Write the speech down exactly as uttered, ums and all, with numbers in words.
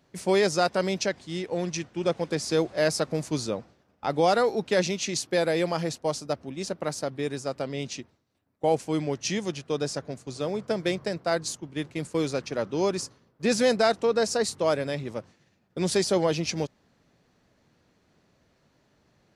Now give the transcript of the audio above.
E foi exatamente aqui onde tudo aconteceu, essa confusão. Agora, o que a gente espera aí é uma resposta da polícia para saber exatamente qual foi o motivo de toda essa confusão e também tentar descobrir quem foi os atiradores, desvendar toda essa história, né, Riva? Eu não sei se a gente mostrou.